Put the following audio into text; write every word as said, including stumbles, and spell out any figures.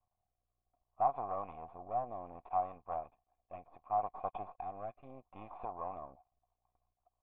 Lazzaroni is a well-known Italian bread, thanks to products such as Amretti di Saronno.